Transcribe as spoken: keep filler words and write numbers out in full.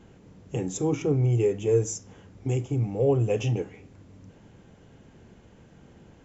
and social media just make him more legendary.